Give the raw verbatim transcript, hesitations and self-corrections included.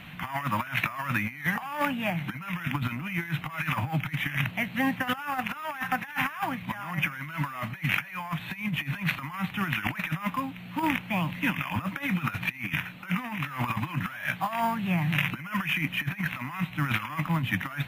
Power the last hour of the year? Oh, yes. Remember it was a New Year's party, the whole picture? It's been so long ago, I forgot how it started. Well, don't you remember our big payoff scene? She thinks the monster is her wicked uncle? Who thinks? You know, the babe with the teeth. The goon girl with a blue dress. Oh, yes. Remember she, she thinks the monster is her uncle and she tries